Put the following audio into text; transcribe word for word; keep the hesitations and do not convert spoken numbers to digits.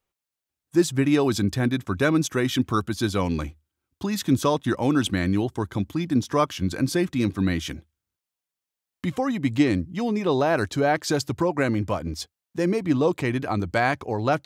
This video is intended for demonstration purposes only. Please consult your owner's manual for complete instructions and safety information. Before you begin, you will need a ladder to access the programming buttons. They may be located on the back or left